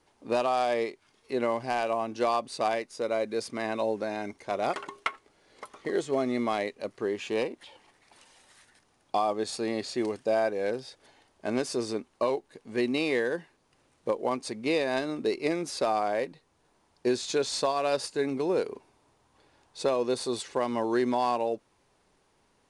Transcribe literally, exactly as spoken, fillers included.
that I, you know, had on job sites that I dismantled and cut up. Here's one you might appreciate. Obviously, you see what that is. And this is an oak veneer, but once again, the inside is just sawdust and glue. So this is from a remodel